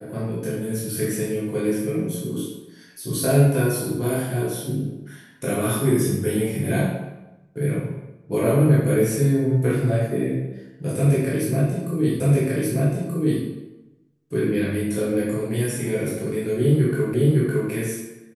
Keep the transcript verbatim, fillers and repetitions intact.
cuando termine su sexenio, cuáles fueron sus, sus altas, sus bajas, su trabajo y desempeño en general. Pero por ahora me parece un personaje bastante carismático y bastante carismático y pues mira, mientras la economía siga respondiendo bien, yo creo bien, yo creo que es